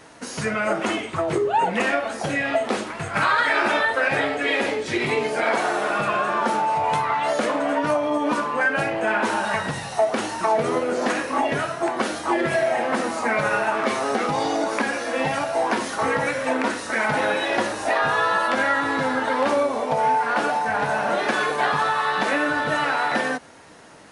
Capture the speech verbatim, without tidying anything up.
Never sin. I got a friend in Jesus. So I know that when I die, He's gonna set me up with the Spirit in the sky. He's gonna set me up with the Spirit in the sky. Where I'm gonna go when I die.